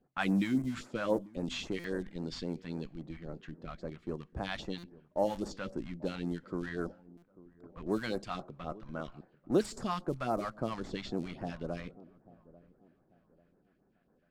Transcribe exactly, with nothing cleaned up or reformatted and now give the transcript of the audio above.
I knew you felt and shared in the same thing that we do here on Truth Talks. I could feel the passion, all the stuff that you've done in your career. But we're going to talk about the mountain. Let's talk about our conversation we had that I